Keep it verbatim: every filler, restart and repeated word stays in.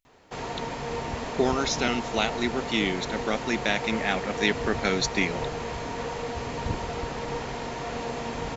Cornerstone flatly refused, abruptly backing out of the proposed deal.